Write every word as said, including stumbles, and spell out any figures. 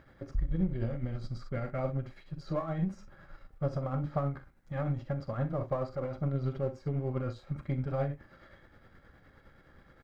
Jetzt gewinnen wir im Madison Square Garden mit vier zu eins, was am Anfang ja nicht ganz so einfach war. Es gab erstmal eine Situation, wo wir das fünf gegen drei